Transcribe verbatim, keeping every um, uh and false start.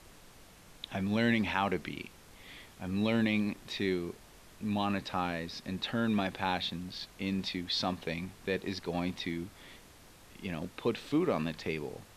I'm learning how to be. I'm learning to monetize and turn my passions into something that is going to, you know, put food on the table.